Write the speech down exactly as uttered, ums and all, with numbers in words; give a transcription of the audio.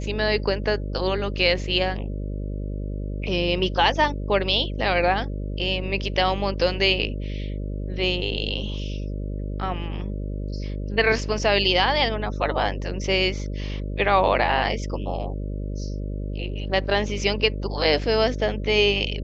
sí me doy cuenta de todo lo que hacían eh, mi casa por mí, la verdad. Eh, me quitaba un montón de, de, um, de responsabilidad de alguna forma. Entonces, pero ahora es como eh, la transición que tuve fue bastante